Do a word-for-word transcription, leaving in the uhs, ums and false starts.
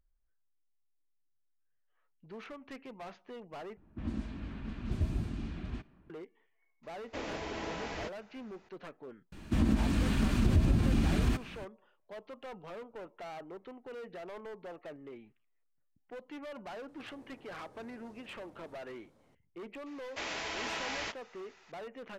দূষণ থেকে বাঁচতে বাড়িতে বাড়িতে অ্যালার্জি মুক্ত থাকুন। বায়ু দূষণ কতটা ভয়ঙ্কর তা নতুন করে জানানোর দরকার নেই। প্রতিবার বায়ু দূষণ থেকে হাঁপানি রোগীর সংখ্যা বাড়ে। এই জন্য এই সময়টাতে বাড়িতে